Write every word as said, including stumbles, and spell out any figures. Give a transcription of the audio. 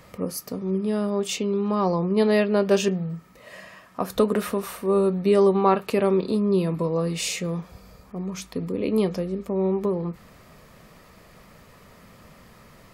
Просто у меня очень мало. У меня, наверное, даже автографов белым маркером и не было еще. А может и были? Нет, один, по-моему, был.